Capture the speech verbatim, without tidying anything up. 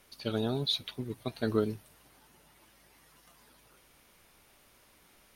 Le siège ministériel se trouve au Pentagone.